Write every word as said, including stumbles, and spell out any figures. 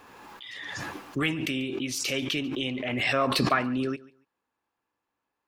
Rinty is taken in and helped by Neely.